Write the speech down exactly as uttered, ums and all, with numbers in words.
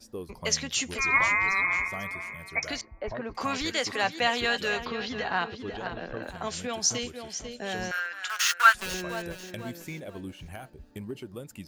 Est-ce que tu penses Est-ce que le Covid, est-ce que la période Covid a euh, influencé euh, ton choix de...